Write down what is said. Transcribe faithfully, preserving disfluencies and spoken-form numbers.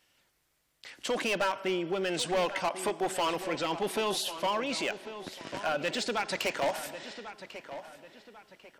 Talking about the Women's World Cup football final, for example, feels far easier. Uh, they're just about to kick off.